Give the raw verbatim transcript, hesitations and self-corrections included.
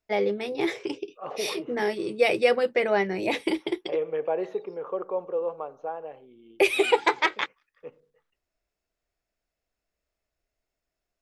La limeña. Ah, uy. No, ya ya muy peruano ya. Eh, me parece que mejor compro dos manzanas y y